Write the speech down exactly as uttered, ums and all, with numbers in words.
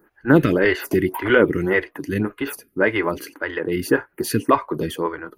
Nädala eest tiriti ülebroneeritud lennukist vägivaldselt välja reisija, kes sealt lahkuda ei soovinud.